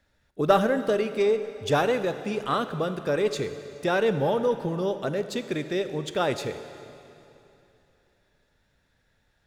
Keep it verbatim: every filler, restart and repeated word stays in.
ઉદાહરણ તરીકે, જ્યારે વ્યક્તિ આંખ બંધ કરે છે ત્યારે મોંનો ખૂણો અનૈચ્છિક રીતે ઊંચકાય છે.